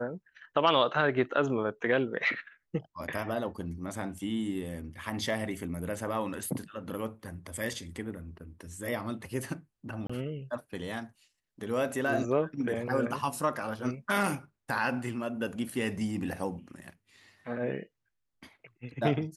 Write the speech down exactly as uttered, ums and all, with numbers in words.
فاهم؟ طبعا وقتها جبت ازمه بنت كلب. وقتها بقى لو كنت مثلا في امتحان شهري في المدرسة بقى ونقصت ثلاث درجات، ده انت فاشل كده، ده انت انت ازاي عملت كده؟ ده المفروض مم، تقفل يعني. دلوقتي لا، انت بالظبط بتحاول يعني. تحفرك علشان مم. تعدي المادة تجيب فيها دي بالحب يعني. أي. لا